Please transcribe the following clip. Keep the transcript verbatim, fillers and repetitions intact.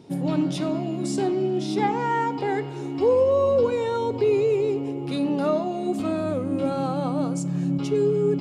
One chosen shepherd who will be king over us.